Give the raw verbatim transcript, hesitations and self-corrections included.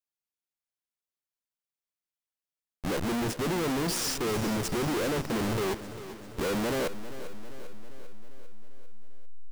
لا بالنسبة لي النص بالنسبة لي أنا كان النهاية، لأن أنا